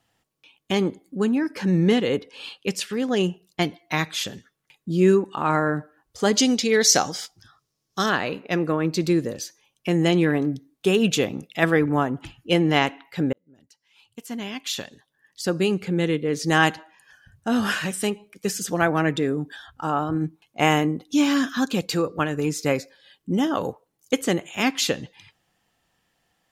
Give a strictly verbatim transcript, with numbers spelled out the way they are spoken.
And when you're committed, it's really an action. You are pledging to yourself, I am going to do this. And then you're engaging everyone in that commitment. It's an action. So being committed is not, oh, I think this is what I want to do. Um, and yeah, I'll get to it one of these days. No, it's an action.